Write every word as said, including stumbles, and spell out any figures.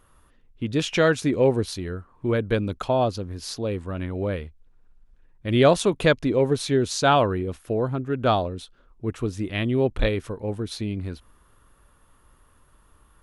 He discharged the overseer, who had been the cause of his slave running away. And he also kept the overseer's salary of four hundred dollars, which was the annual pay for overseeing his